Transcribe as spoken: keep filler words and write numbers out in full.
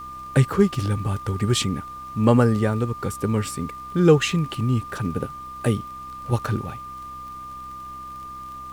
ꯑꯩꯈꯣꯏꯒꯤ ꯂꯝꯕꯥ ꯇꯧꯔꯤꯕꯁꯤꯡꯅ ꯃꯃꯜ ꯌꯥꯝꯂꯕ ꯀꯁꯇꯃꯔꯁꯤꯡ ꯂꯧꯁꯤꯟꯈꯤꯅꯤ ꯈꯟꯕꯗ ꯑꯩ ꯋꯥꯈꯜ ꯋꯥꯏ꯫